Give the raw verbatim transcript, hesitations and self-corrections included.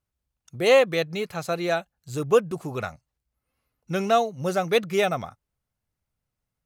बे बेटनि थासारिया जोबोद दुखु गोनां। नोंनाव मोजां बेट गैया नामा?